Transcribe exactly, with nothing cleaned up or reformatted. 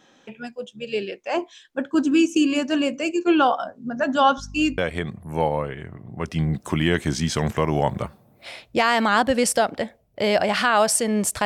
में कुछ भी ले लेते हैं, बट कुछ भी इसीलिए तो लेते हैं क्योंकि मतलब jobs की derhen, hvor, hvor dine kolleger kan sige sådan flotte ord om dig. Jeg er meget bevidst om det, og jeg har også en